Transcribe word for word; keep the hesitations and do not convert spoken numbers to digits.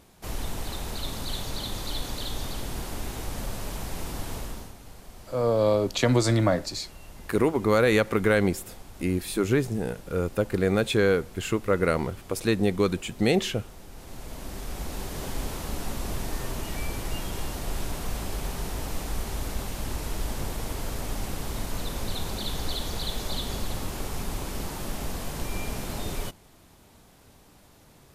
Чем вы занимаетесь? Грубо говоря, я программист. И всю жизнь э, так или иначе пишу программы. В последние годы чуть меньше.